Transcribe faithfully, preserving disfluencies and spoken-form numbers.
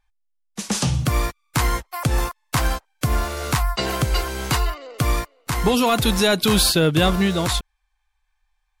Bonjour à toutes et à tous, bienvenue dans ce